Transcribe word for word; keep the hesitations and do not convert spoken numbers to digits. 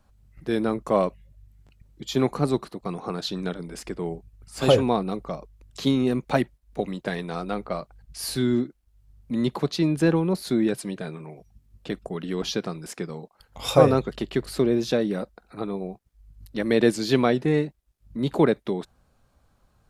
で、なんか、うちの家族とかの話になるんですけど、最初はい。まあなんか、禁煙パイポみたいな、なんか、吸う、ニコチンゼロの吸うやつみたいなのを結構利用してたんですけど、まはい。あなんか結局それじゃや、あの、やめれずじまいで、ニコレットを